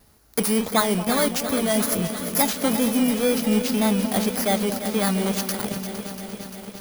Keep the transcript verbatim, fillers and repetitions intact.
It is by no explanation, just as the universe needs none as its average clear on this time.